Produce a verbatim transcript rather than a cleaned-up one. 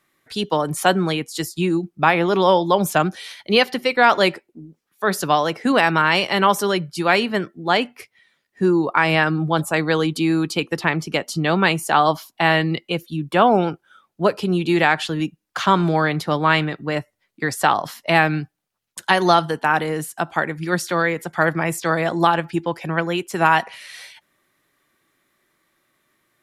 people. And suddenly it's just you by your little old lonesome. And you have to figure out, like, first of all, like, who am I? And also, like, do I even like who I am once I really do take the time to get to know myself? And if you don't, what can you do to actually come more into alignment with yourself? And I love that that is a part of your story. It's a part of my story. A lot of people can relate to that.